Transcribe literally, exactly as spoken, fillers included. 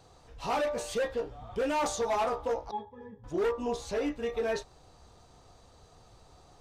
हर एक सिख बिना स्वार्थ तो अपने वोट नूं सही तरीके नाल